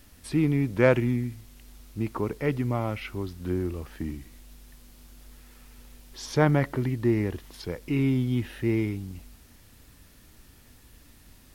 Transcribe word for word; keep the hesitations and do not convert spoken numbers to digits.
színű derű, mikor egymáshoz dől a fű. Szemek lidérce, éjji fény,